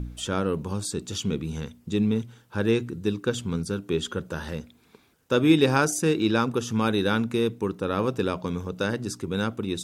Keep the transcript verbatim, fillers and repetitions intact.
شار اور بہت سے چشمے بھی ہیں جن میں ہر ایک دلکش منظر پیش کرتا ہے۔ طبی لحاظ سے ایلام کا شمار ایران کے پرتراوت علاقوں میں ہوتا ہے، جس کی بنا پر یہ